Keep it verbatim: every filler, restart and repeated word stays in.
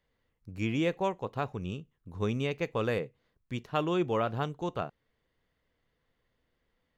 গিৰিয়েকৰ কথা শুনি ঘৈণীয়েকে কলে পিঠালৈ বৰাধান কতা